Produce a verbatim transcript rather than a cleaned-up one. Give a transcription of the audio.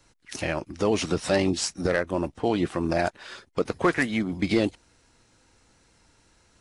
Now, those are the things that are going to pull you from that. But the quicker you begin